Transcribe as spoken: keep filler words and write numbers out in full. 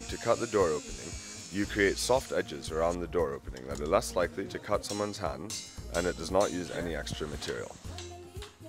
To cut the door opening, you create soft edges around the door opening that are less likely to cut someone's hands, and it does not use any extra material.